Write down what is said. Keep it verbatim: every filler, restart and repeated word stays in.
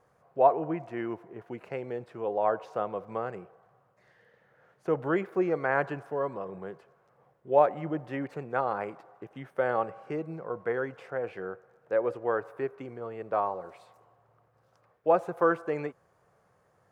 What would we do if we came into a large sum of money? So briefly imagine for a moment what you would do tonight if you found hidden or buried treasure that was worth fifty million dollars. What's the first thing that